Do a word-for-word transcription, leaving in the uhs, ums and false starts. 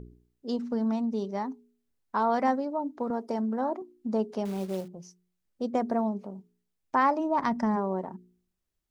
y fui mendiga. Ahora vivo en puro temblor de que me dejes. Y te pregunto, pálida a cada hora,